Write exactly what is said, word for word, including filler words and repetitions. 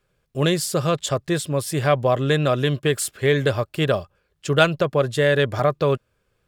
ଉଣେଇଶ ଶହ ଛତିଶ ମସିହା ବର୍ଲିନ୍ ଅଲିମ୍ପିକ୍ସ ଫିଲ୍‌ଡ ହକିର ଚୂଡ଼ାନ୍ତ ପର୍ଯ୍ୟାୟରେ ଭାରତ ଓ